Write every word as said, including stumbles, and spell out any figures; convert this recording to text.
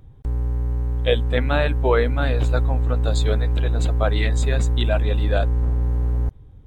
El tema del poema es la confrontación entre las apariencias y la realidad.